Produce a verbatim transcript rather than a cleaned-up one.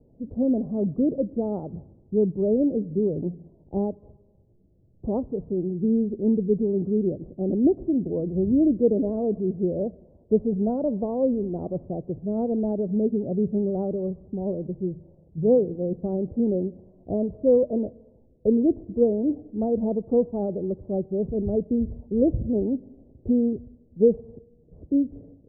determine how good a job your brain is doing at processing these individual ingredients. And a mixing board is a really good analogy here. This is not a volume knob effect. It's not a matter of making everything louder or smaller. This is very, very fine-tuning. And so an enriched brain might have a profile that looks like this and might be listening to this speech